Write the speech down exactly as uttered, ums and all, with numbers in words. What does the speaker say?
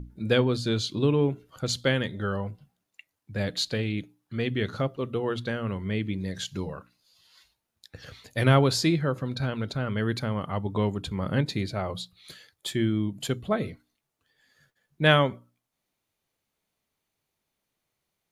There was this little Hispanic girl that stayed maybe a couple of doors down or maybe next door. And I would see her from time to time. Every time I would go over to my auntie's house to to play. Now,